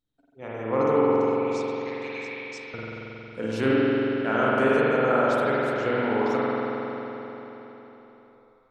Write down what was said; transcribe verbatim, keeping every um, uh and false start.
يعني برضه الجيم، يعني انا ابتديت ان انا اشترك في الجيم واخدت